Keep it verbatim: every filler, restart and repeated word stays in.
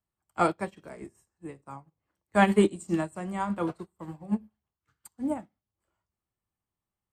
I will catch you guys later. Currently eating lasagna that we took from home. And yeah.